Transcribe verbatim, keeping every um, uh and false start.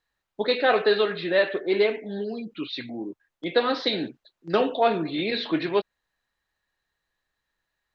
Porque, cara, o Tesouro Direto, ele é muito seguro. Então, assim, não corre o risco de você